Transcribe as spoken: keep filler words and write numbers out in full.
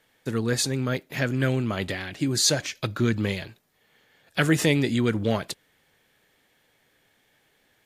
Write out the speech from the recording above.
that are listening might have known my dad. He was such a good man. Everything that you would want.